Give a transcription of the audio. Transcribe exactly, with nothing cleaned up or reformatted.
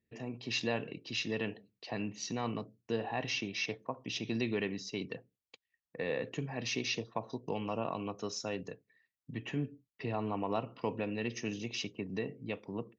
Üreten kişiler kişilerin kendisine anlattığı her şeyi şeffaf bir şekilde görebilseydi, eee, tüm her şey şeffaflıkla onlara anlatılsaydı, bütün planlamalar problemleri çözecek şekilde yapılıp